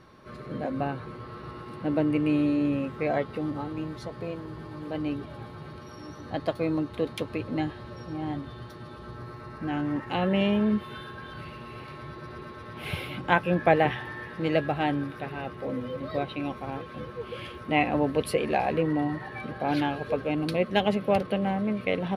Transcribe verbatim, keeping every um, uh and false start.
Diba? Nabandi ni Kuya Art yung aming sapin, banig. At ako yung magtutupi na. Yan. Ng aming aking pala nilabahan kahapon. Nag-washing ako kahapon. Na abubot sa ilalim mo. Hindi pa ako nakakapag ano. Malit lang kasi kwarto namin. Kaya lahat